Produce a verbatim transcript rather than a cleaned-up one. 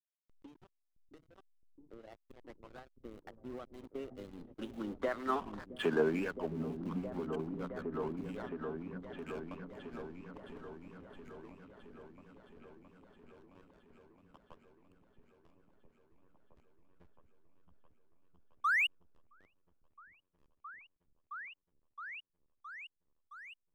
Antiguamente el turismo interno se le veía como un turismo, lo veía, se lo veía, se lo veía, se lo veía, se lo veía, se lo veía, se lo veía, se lo veía.